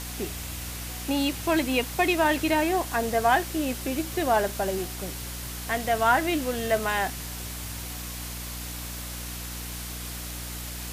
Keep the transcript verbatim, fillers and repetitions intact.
நீ இப்பொழுது எப்படி வாழ்கிறாயோ அந்த வாழ்க்கையை பிடித்து வாழ பழகிக்கொள். அந்த வாழ்வில் உள்ள ம